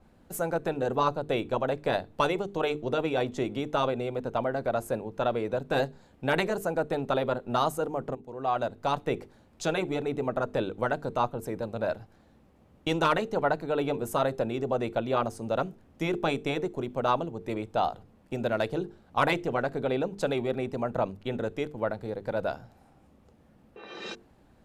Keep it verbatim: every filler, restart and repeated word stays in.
சங்கத்தின் நிர்வாகத்தை கவனிக்க பதிவுத்துறை உதவி ஐஜி கீதாவை நியமித்த தமிழக அரசின் உத்தரவை எதிர்த்து நடிகர் சங்கத்தின் தலைவர் நாசர் மற்றும் பொருளாளர் கார்த்திக் சென்னை உயர்நீதிமன்றத்தில் வழக்கு தாக்கல் செய்திருந்தனர். இந்த அனைத்து வழக்குகளையும் விசாரித்த நீதிபதி கல்யாண சுந்தரம் தீர்ப்பை தேதி குறிப்பிடாமல் ஒத்திவைத்தார். இந்த நிலையில் அனைத்து வழக்குகளிலும் சென்னை உயர்நீதிமன்றம் இன்று தீர்ப்பு வழங்க இருக்கிறது.